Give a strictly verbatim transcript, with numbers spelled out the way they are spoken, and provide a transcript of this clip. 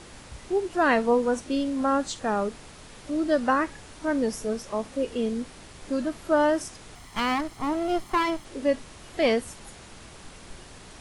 Hoopdriver was being marched out through the back premises of the inn to the first and only fight with fists